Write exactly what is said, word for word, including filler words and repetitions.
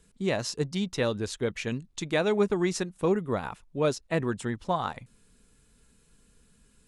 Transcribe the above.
Yes, a detailed description, together with a recent photograph, was Edwards' reply.